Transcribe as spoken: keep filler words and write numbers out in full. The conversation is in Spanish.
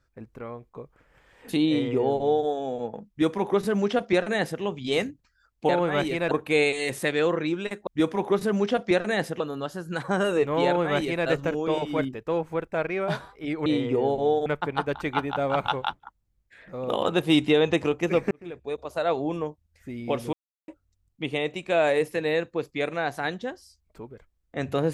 el tronco. Sí, Eh, yo, yo procuro hacer mucha pierna y hacerlo bien, no, pierna y imagínate, porque se ve horrible. Yo procuro hacer mucha pierna y hacerlo cuando no haces nada de no, pierna y imagínate estás estar todo fuerte, muy... todo fuerte arriba y un- Y eh, yo, unas piernitas chiquititas abajo. no, No, definitivamente creo que es lo peor que le puede pasar a uno. sí, Por no, suerte, mi genética es tener pues piernas anchas, súper. entonces